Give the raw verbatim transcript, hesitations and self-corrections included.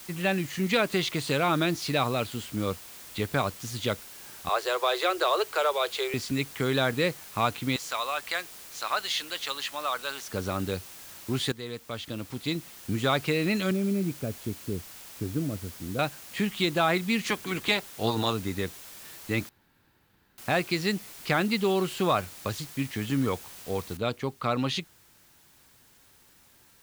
edilen üçüncü ateşkese rağmen silahlar susmuyor. Cephe hattı sıcak. Azerbaycan Dağlık Karabağ çevresindeki köylerde hakimiyet sağlarken saha dışında çalışmalarda hız kazandı. Rusya Devlet Başkanı Putin müzakerenin önemine dikkat çekti. Çözüm masasında Türkiye dahil birçok ülke olmalı dedi. Denk Herkesin kendi doğrusu var. Basit bir çözüm yok. Ortada çok karmaşık